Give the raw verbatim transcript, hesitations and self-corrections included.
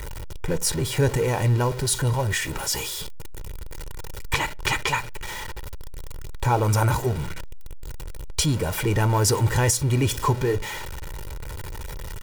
Plötzlich hörte er ein lautes Geräusch über sich. Klack, klack, klack. Talon sah nach oben. Tigerfledermäuse umkreisten die Lichtkuppel.